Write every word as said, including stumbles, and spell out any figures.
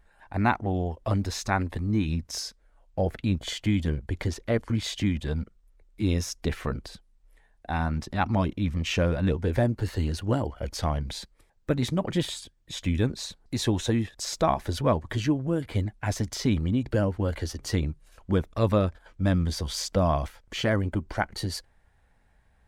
And that will understand the needs of each student, because every student is different. And that might even show a little bit of empathy as well at times. But it's not just students, it's also staff as well, because you're working as a team. You need to be able to work as a team with other members of staff, sharing good practice.